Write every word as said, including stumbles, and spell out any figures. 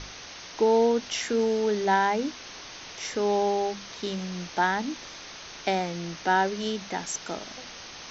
Goh Chiew Lye Cheo Kim Ban and Barry Desker